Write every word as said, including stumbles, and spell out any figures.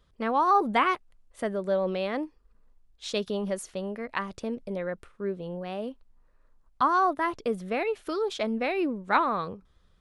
"Now all that," said the little man, shaking his finger at him in a reproving way, "all that is very foolish and very wrong."